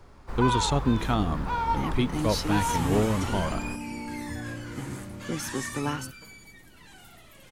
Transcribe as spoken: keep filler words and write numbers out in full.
There was a sudden calm, and Pete dropped back in awe and horror. This was the last...